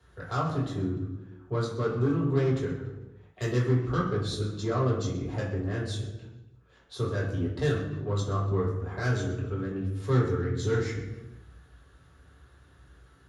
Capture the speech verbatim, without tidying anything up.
Their altitude was but little greater, and every purpose of geology had been answered, so that the attempt was not worth the hazard of any further exertion.